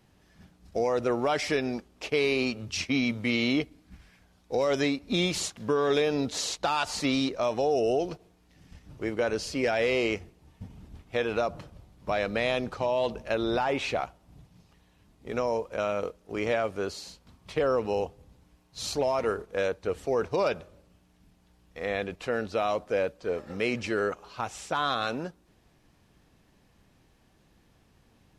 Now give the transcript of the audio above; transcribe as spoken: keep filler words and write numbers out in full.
or the Russian K G B, or the East Berlin Stasi of old. We've got a C I A headed up by a man called Elisha. You know, uh, we have this terrible slaughter at uh, Fort Hood, and it turns out that uh, Major Hassan